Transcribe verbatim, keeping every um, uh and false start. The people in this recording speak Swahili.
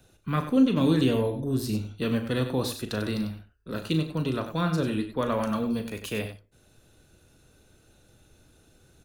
Makundi mawili ya wauguzi yamepelekwa hospitalini, lakini kundi la kwanza lilikuwa la wanaume pekee.